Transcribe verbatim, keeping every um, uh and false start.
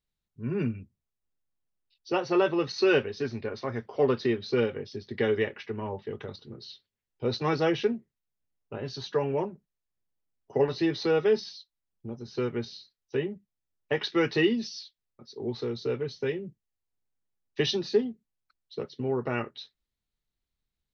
Mm. So that's a level of service, isn't it? It's like a quality of service is to go the extra mile for your customers. Personalization, that is a strong one. Quality of service, another service theme. Expertise, that's also a service theme. Efficiency, so that's more about